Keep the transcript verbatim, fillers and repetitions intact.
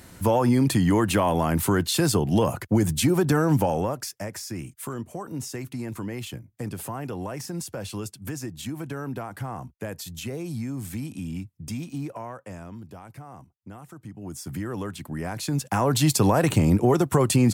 Volume to your jawline for a chiseled look with Juvederm Volux X C. For important safety information and to find a licensed specialist, visit Juvederm dot com. That's J U V E D E R M dot com. Not for people with severe allergic reactions, allergies to lidocaine, or the proteins